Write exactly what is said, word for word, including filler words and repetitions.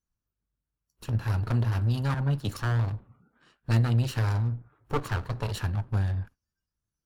ฉันถามคำถามงี่เง่าไม่กี่ข้อและในไม่ช้าพวกเขาก็เตะฉันออกมา